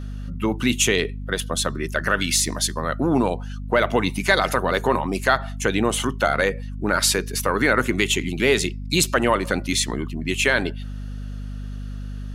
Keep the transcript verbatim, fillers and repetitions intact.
duplice responsabilità gravissima secondo me, uno quella politica e l'altra quella economica, cioè di non sfruttare un asset straordinario che invece gli inglesi, gli spagnoli tantissimo negli ultimi dieci anni